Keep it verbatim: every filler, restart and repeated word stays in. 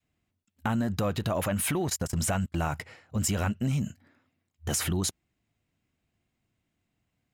Anne deutete auf ein Floß, das im Sand lag, und sie rannten hin. Das Floß